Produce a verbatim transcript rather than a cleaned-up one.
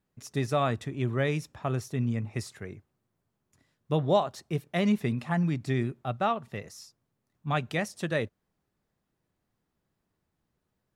its desire to erase Palestinian history. But what, if anything, can we do about this? My guest today